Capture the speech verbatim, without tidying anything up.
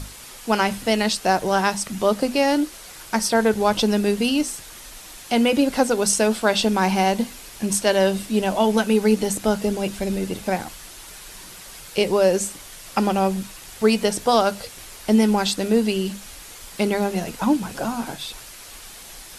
when I finished that last book again, I started watching the movies. And maybe because it was so fresh in my head, instead of, you know, oh, let me read this book and wait for the movie to come out. It was, I'm going to read this book and then watch the movie, and you're going to be like, oh my gosh.